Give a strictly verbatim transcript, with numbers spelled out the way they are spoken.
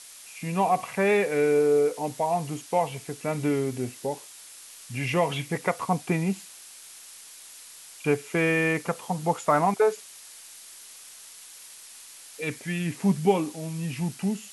Sinon, après, euh, en parlant de sport, j'ai fait plein de, de sports. Du genre, j'ai fait quatre ans de tennis, j'ai fait quatre ans de boxe thaïlandaise, et puis football, on y joue tous.